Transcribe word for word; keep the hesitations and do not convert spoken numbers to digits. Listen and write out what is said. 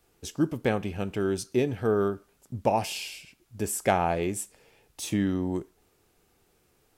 this group of bounty hunters in her Bosch disguise to